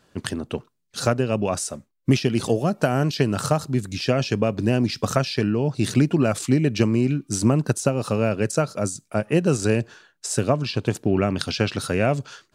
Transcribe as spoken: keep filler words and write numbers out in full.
מבחינתו, חדר אבו עסב, מי שלכאורה טען שנכח בפגישה שבה בני המשפחה שלו החליטו להפליל את ג'מיל זמן קצר אחרי הרצח, אז העד הזה סירב לשתף פעולה מחשש לחייו,